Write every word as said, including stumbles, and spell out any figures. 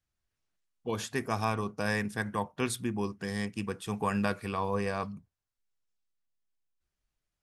पौष्टिक आहार होता है। इनफैक्ट डॉक्टर्स भी बोलते हैं कि बच्चों को अंडा खिलाओ या